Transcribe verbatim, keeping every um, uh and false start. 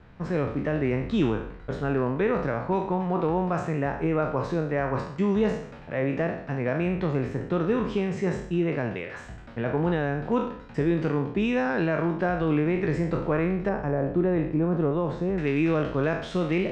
En el hospital de Yanquihue, el personal de bomberos trabajó con motobombas en la evacuación de aguas lluvias para evitar anegamientos del sector de urgencias y de calderas. En la comuna de Ancud se vio interrumpida la ruta W trescientos cuarenta a la altura del kilómetro doce debido al colapso del